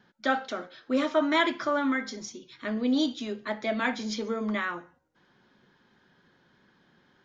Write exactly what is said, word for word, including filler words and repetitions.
Doctor, we have a medical emergency and we need you at the emergency room now.